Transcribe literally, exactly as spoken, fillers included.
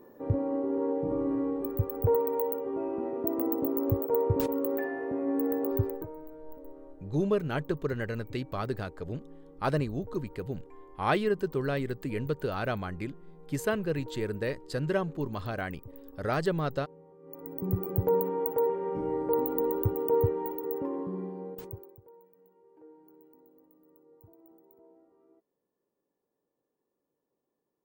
கூமர் நாட்டுப்புற நடனத்தை பாதுகாக்கவும் அதனை ஊக்குவிக்கவும் ஆயிரத்து தொள்ளாயிரத்து எண்பத்து ஆறாம் ஆண்டில் கிசான்கரைச் சேர்ந்த சந்திராம்பூர் மகாராணி ராஜமாதா